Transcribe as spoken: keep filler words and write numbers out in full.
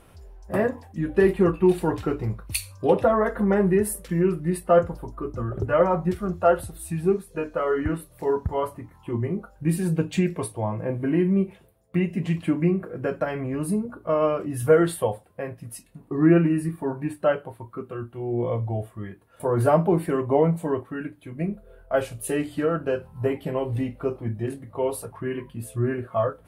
and you take your tool for cutting. What I recommend is to use this type of a cutter. There are different types of scissors that are used for plastic tubing. This is the cheapest one, and believe me, P E T G tubing that I'm using uh, is very soft, and it's really easy for this type of a cutter to uh, go through it. For example, if you're going for acrylic tubing, I should say here that they cannot be cut with this because acrylic is really hard.